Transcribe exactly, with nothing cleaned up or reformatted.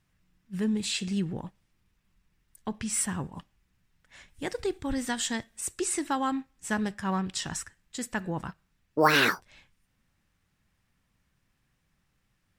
wymyśliło, opisało. Ja do tej pory zawsze spisywałam, zamykałam trzask. Czysta głowa. Wow.